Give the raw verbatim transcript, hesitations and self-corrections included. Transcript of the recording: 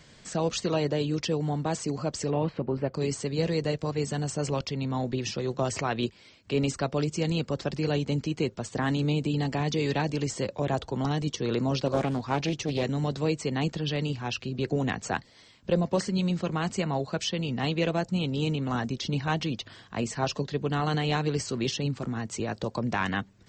Saopštila je da je juče u Mombasi uhapsila osobu za koju se vjeruje da je povezana sa zločinima u bivšoj Jugoslaviji. Kenijska policija nije potvrdila identitet, pa strani mediji nagađaju radi li se o Ratku Mladiću ili možda Goranu Hadžiću, jednom od dvojice najtraženijih haških bjegunaca. Prema posljednjim informacijama uhapšeni najvjerovatnije nije ni Mladić ni Hadžić, a iz Haškog tribunala najavili su više informacija tokom dana.